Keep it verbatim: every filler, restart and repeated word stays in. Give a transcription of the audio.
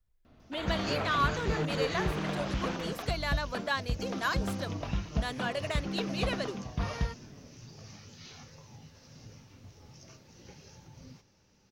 మిమ్మల్ని నా ఆటోలో మీరెళ్లాల్సిన చోటుకు తీసుకెళ్లాలా వద్దా అనేది నా ఇష్టం. నన్ను అడగడానికి మీరెవరు?